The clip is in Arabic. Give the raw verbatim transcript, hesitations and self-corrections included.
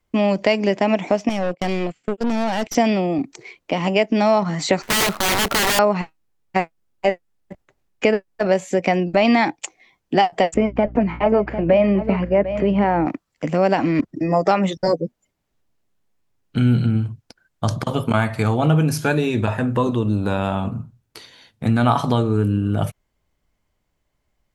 اسمه تاج لتامر حسني. هو كان المفروض ان هو اكشن وكحاجات ان هو شخصية خارقة بقى وحاجات كده، بس كان باينة لا تمثيل كانت من حاجة، وكان باين في حاجات فيها اللي هو لا م- الموضوع مش ضابط. امم اتفق معاك. هو انا بالنسبه لي بحب برضو ال- ان انا احضر الافلام